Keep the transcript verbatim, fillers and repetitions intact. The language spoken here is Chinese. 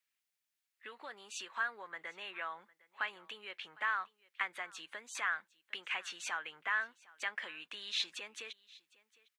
如果您喜欢我们的内容，欢迎订阅频道，按赞及分享，并开启小铃铛，将可于第一时间接